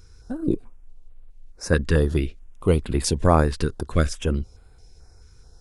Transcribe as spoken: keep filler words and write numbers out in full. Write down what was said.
"Oh," said Davy, greatly surprised at the question.